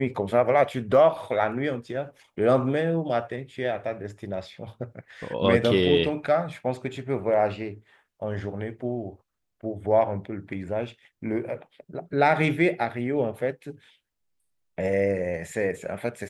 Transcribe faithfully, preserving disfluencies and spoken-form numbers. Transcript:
Oui, comme ça, voilà, tu dors la nuit entière. Le lendemain au matin, tu es à ta destination. Mais Ok. dans, pour ton cas, je pense que tu peux voyager en journée pour, pour voir un peu le paysage. Le, euh, l'arrivée à Rio, en fait, eh, c'est, c'est- en fait, c'est